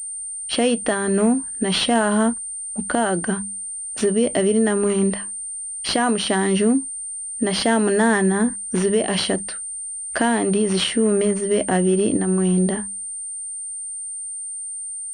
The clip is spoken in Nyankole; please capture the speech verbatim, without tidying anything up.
shaaha itaano na shaaha mukaaga zibe abiri na mwenda, shaaha mushanju na shaaha munaana zibe ashatu kandi zishuume zibe abiri na mwenda.